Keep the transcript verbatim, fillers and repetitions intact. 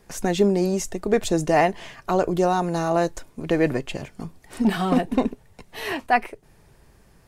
snažím nejíst jakoby přes den, ale udělám nálet v devět večer. No. Nálet. Tak